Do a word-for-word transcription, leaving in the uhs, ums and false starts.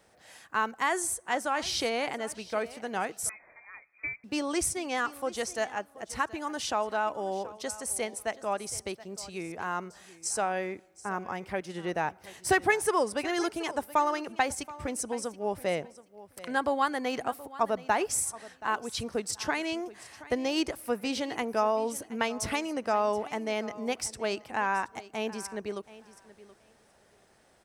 Um, as, as I share and as we go through the notes, be listening out for just a, a, a tapping on the shoulder or just a sense that God is speaking to you. Um, so um, I encourage you to do that. So principles, we're going to be looking at the following basic principles of warfare. Number one, the need of, of a base, uh, which includes training, the need for vision and goals, maintaining the goal, and then next week, uh, Andy's going to be looking